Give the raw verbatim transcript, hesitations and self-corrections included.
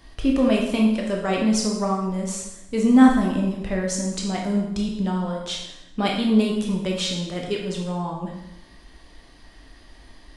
People may think of the rightness or wrongness is nothing in comparison to my own deep knowledge, my innate conviction that it was wrong.